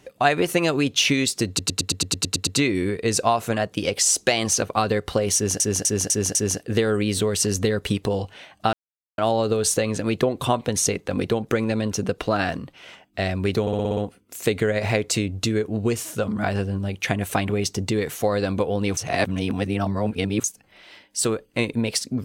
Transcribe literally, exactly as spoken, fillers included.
everything that we choose to do is often at the expense of other places, their resources, their people, and all of those things, and we don't compensate them. We don't bring them into the plan, and we don't figure out how to do it with them rather than like trying to find ways to do it for them, but only with heavenly within our own. So it makes